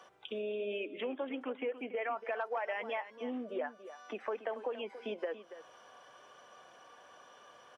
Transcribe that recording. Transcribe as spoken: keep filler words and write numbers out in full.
que juntos inclusive fizeram aquela guarânia índia, que foi tão conhecida.